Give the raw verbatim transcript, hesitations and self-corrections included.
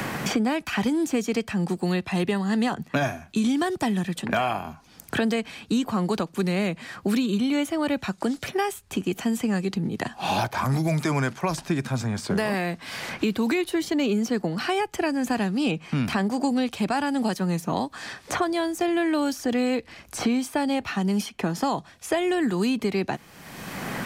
그날 다른 재질의 당구공을 발명하면 네. 일만 달러를 준다. 야. 그런데 이 광고 덕분에 우리 인류의 생활을 바꾼 플라스틱이 탄생하게 됩니다. 아, 당구공 때문에 플라스틱이 탄생했어요? 네. 이 독일 출신의 인쇄공 하야트라는 사람이 음. 당구공을 개발하는 과정에서 천연 셀룰로스를 질산에 반응시켜서 셀룰로이드를 만